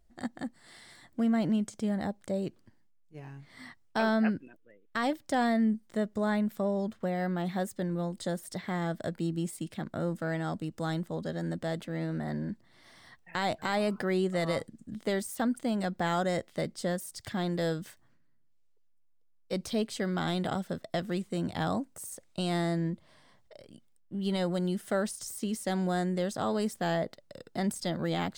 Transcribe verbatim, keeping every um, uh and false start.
We might need to do an update. Yeah. Um, oh, definitely. I've done the blindfold where my husband will just have a B B C come over and I'll be blindfolded in the bedroom. And I I agree that it there's something about it that just kind of, it takes your mind off of everything else. And, you know, when you first see someone, there's always that instant reaction.